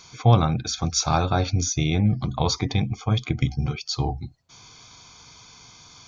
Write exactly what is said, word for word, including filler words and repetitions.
Vorland ist von zahlreichen Seen und ausgedehnten Feuchtgebieten durchzogen.